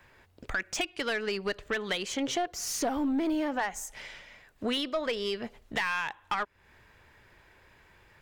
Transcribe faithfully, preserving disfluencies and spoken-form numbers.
particularly with relationships, so many of us, we believe that our